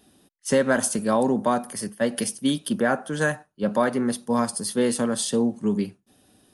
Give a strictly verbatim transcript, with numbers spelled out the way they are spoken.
Seepärast tegi Auru paatkeselt väikest viiki peatuse ja paadimees puhastas veesalas sõukruvi.